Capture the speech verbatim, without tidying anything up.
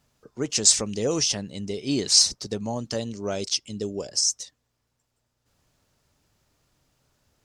reaches from the ocean in the east to the mountain range in the west.